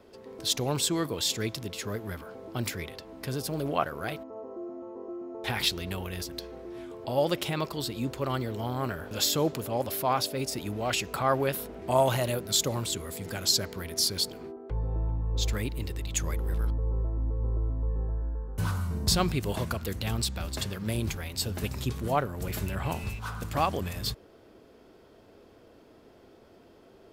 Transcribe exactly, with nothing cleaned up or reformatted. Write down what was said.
The storm sewer goes straight to the Detroit River, untreated, because it's only water, right? Actually, no, it isn't. All the chemicals that you put on your lawn or the soap with all the phosphates that you wash your car with all head out in the storm sewer if you've got a separated system. Straight into the Detroit River. Some people hook up their downspouts to their main drain so that they can keep water away from their home. The problem is,